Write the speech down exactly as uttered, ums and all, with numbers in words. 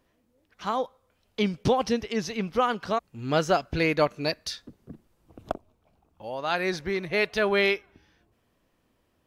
How important is Imran Khan? Mazaplay dot net. Oh, that has been hit away.